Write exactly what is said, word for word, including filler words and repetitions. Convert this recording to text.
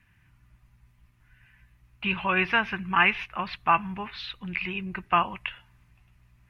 Die Häuser sind meist aus Bambus und Lehm gebaut.